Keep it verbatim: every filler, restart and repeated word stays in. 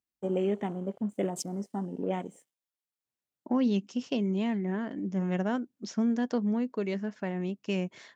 He leído también de constelaciones familiares. Oye, qué genial, ¿ah? De verdad, son datos muy curiosos para mí que